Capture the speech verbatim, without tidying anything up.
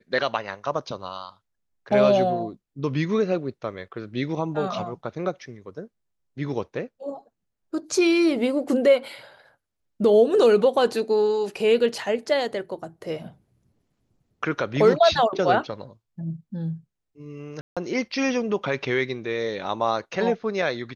내가 많이 안 가봤잖아. 어, 그래가지고 너 미국에 살고 있다며. 그래서 미국 어, 한번 어. 가볼까 생각 중이거든? 미국 어때? 어, 그치. 미국 근데 너무 넓어가지고 계획을 잘 짜야 될 것 같아. 그러니까 미국 얼마나 올 진짜 거야? 넓잖아. 응, 응. 음, 한 일주일 정도 갈 계획인데 아마 어. 캘리포니아 여기